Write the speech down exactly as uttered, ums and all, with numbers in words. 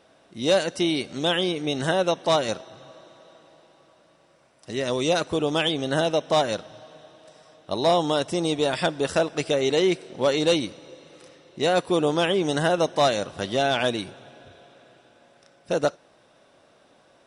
يأتي معي من هذا الطائر أو يأكل معي من هذا الطائر، اللهم أتني بأحب خلقك إليك وإلي، يأكل معي من هذا الطائر. فجاء علي فدق